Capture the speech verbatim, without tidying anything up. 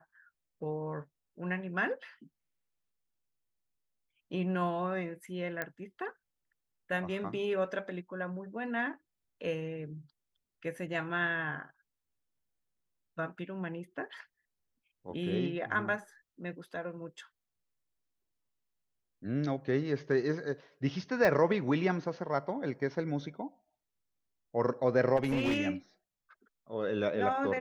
por un animal y no en sí el artista. También Ajá. vi otra película muy buena eh, que se llama Vampiro Humanista Ok. y mm, ambas me gustaron mucho. mm, ok, este, es, eh, ¿dijiste de Robbie Williams hace rato, el que es el músico? ¿O, o de Robin Sí, Williams? ¿O el, el no, de actor?